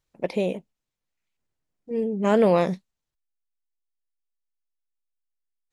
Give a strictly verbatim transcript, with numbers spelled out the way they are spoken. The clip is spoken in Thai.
ประเทศอืมแล้วหนูอ่ะ